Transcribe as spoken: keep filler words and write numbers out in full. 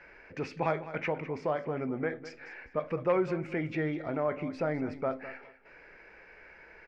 despite a tropical cyclone in the mix. But for those in Fiji, I know I keep saying this, but